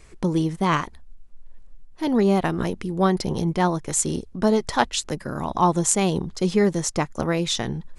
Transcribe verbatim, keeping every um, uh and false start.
believe that. Henrietta might be wanting in delicacy, but it touched the girl all the same to hear this declaration,